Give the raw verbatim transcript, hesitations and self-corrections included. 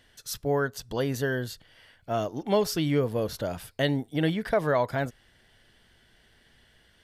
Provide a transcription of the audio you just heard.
sports, Blazers, uh, mostly U of O stuff. And, you know, you cover all kinds of